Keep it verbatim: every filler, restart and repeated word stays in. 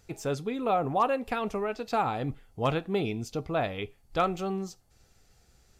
It's as we learn one encounter at a time what it means to play Dungeons